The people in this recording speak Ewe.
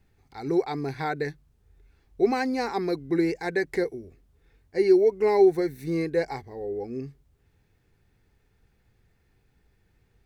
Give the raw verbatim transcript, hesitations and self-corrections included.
alo ameha aɖe. Womanya ame gblɔe aɖeke o eye woglã wo vevie ɖe aʋawɔwɔ ŋu.